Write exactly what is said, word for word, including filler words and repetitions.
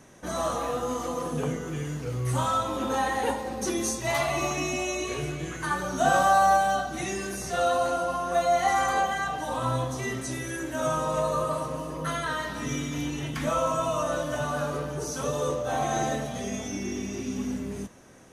Come back to stay. I love you so well. I want you to know I need your love so badly.